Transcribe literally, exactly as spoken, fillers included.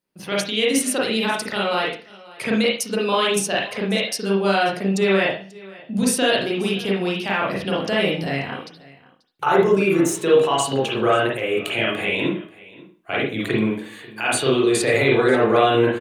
for the rest of the year. This is something you have to kind of like commit to the mindset, commit to the work and do it, well, certainly week in, week out, if not day in, day out. I believe it's still possible to run a campaign, right? You can absolutely say, hey, we're going to run